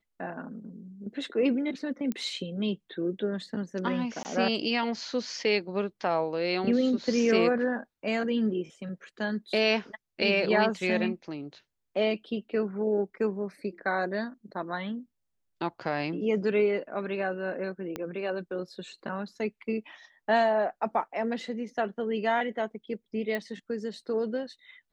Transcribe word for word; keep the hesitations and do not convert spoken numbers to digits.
Hum, pois, e ainda por cima tem piscina e tudo, nós estamos a Ai, brincar. sim, e é um sossego brutal, é um E o interior sossego. é lindíssimo, portanto, É, em é, o interior é viagem muito lindo. é aqui que eu vou, que eu vou ficar, está bem? Ok. E adorei, obrigada, é o que eu digo, obrigada pela sugestão. Eu sei que ah, opá, é uma chatice estar-te a ligar e estar-te aqui a pedir estas coisas todas,